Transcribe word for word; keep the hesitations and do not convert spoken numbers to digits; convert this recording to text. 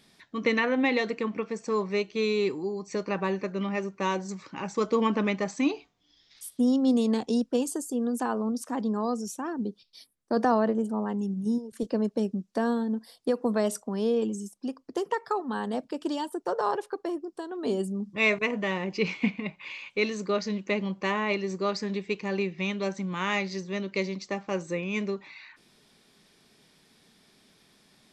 Não tem nada melhor do que um professor ver que o seu trabalho está dando resultados. A sua turma também está assim? Sim, menina, e pensa assim nos alunos carinhosos, sabe? Toda hora eles vão lá em mim, fica me perguntando, e eu converso com eles, explico, tento acalmar, né? Porque criança toda hora fica perguntando mesmo. É verdade. Eles gostam de perguntar, eles gostam de ficar ali vendo as imagens, vendo o que a gente está fazendo.